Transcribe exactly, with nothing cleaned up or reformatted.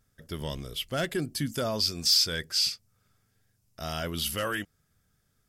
on this. Back in two thousand six, uh, I was very